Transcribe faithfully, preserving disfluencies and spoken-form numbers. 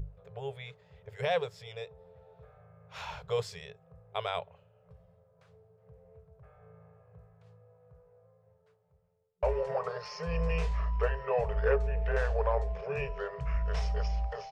The movie, if you haven't seen it, go see it. I'm out. When they see me, they know that every day when I'm breathing, it's, it's, it's